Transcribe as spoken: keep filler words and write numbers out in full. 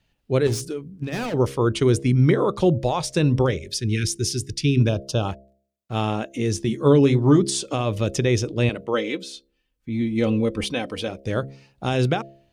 what is now referred to as the Miracle Boston Braves. And yes, this is the team that uh, uh, is the early roots of uh, today's Atlanta Braves, for you young whippersnappers out there. Uh, is about